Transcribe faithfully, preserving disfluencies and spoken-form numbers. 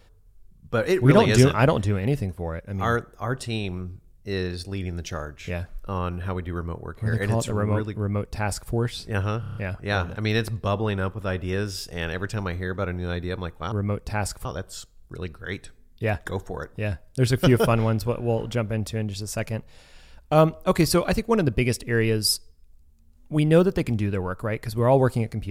But it we really don't isn't. do. I don't do anything for it. I mean, our our team is leading the charge. Yeah. On how we do remote work here, and it's a remote really, remote task force. Uh huh. Yeah. Yeah. I mean, it's bubbling up with ideas, and every time I hear about a new idea, I'm like, wow, remote task. Oh, that's really great. Yeah. Go for it. Yeah. There's a few fun ones. What we'll jump into in just a second. Um, okay, so I think one of the biggest areas, we know that they can do their work, right? Because we're all working at computers.